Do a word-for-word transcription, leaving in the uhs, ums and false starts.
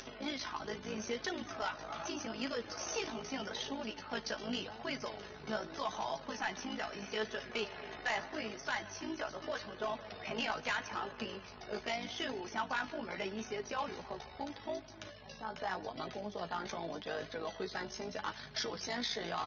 日常的这些政策进行一个系统性的梳理和整理汇总，呃，做好汇算清缴一些准备。在汇算清缴的过程中，肯定要加强给呃跟税务相关部门的一些交流和沟通。那在我们工作当中，我觉得这个汇算清缴，首先是要